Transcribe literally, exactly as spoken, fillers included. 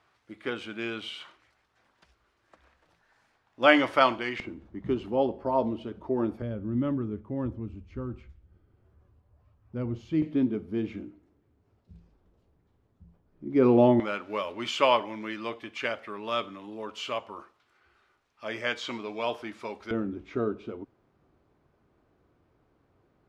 because it is laying a foundation because of all the problems that Corinth had. Remember that Corinth was a church that was steeped in division. You get along that well. We saw it when we looked at chapter eleven of the Lord's Supper. How you had some of the wealthy folk there in the church that